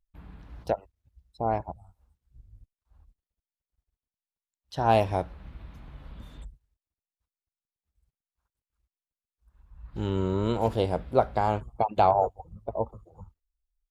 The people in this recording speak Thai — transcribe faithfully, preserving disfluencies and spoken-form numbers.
จำใช่ครับใช่ครับอืมโอเคครับหลักการการเดาของผมก็โอเค